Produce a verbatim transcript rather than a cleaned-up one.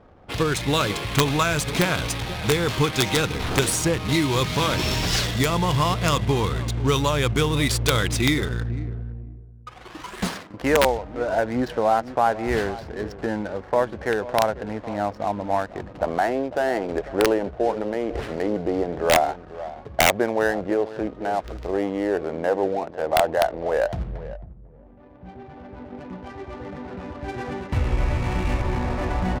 First light to last cast, they're put together to set you apart. Yamaha Outboards. Reliability starts here. Gill, that I've used for the last five years, it's been a far superior product than anything else on the market. The main thing that's really important to me is me being dry. I've been wearing Gill suits now for three years and never once have I gotten wet.